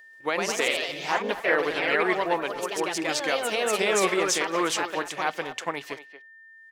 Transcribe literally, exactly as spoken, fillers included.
Wednesday, he had an affair with a married woman before he was governor. K M O V in Saint Louis report to happen in twenty fifteen.